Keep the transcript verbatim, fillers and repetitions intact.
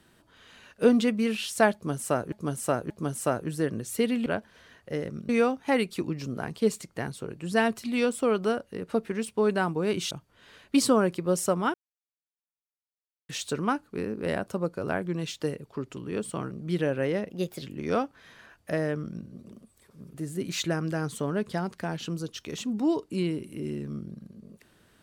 Önce bir sert masa, masa, masa üzerine seriliyor. Her iki ucundan kestikten sonra düzeltiliyor. Sonra da papirüs boydan boya işliyor. Bir sonraki basamak yapıştırmak veya tabakalar güneşte kurutuluyor. Sonra bir araya getiriliyor. Dizi işlemden sonra kağıt karşımıza çıkıyor. Şimdi bu